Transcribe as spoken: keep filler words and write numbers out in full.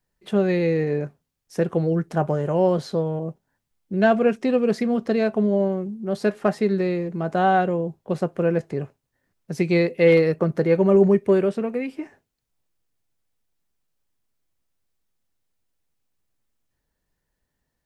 hecho de ser como ultra poderoso, nada por el estilo, pero sí me gustaría como no ser fácil de matar o cosas por el estilo. Así que eh, contaría como algo muy poderoso lo que dije.